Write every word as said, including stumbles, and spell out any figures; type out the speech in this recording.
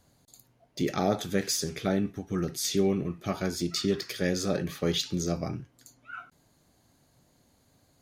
Die Art wächst in kleinen Populationen und parasitiert Gräser in feuchten Savannen.